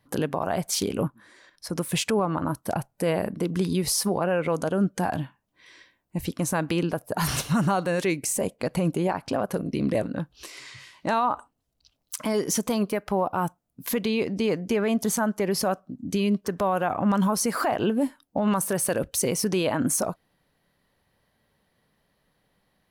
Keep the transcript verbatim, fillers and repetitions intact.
eller bara ett kilo. Så då förstår man att, att det, det blir ju svårare att råda runt det här. Jag fick en sån här bild att, att man hade en ryggsäck och tänkte jäklar vad tung din blev nu. Ja, så tänkte jag på att, för det, det, det var intressant det du sa, att det är ju inte bara om man har sig själv, om man stressar upp sig, så det är en sak.